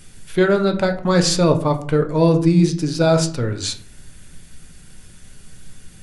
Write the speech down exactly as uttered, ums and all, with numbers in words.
Fear an attack myself after all these disasters.